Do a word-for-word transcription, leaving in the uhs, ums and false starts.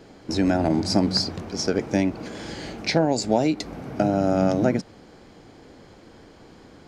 Zoom out on some specific thing. Charles White, uh, Legacy.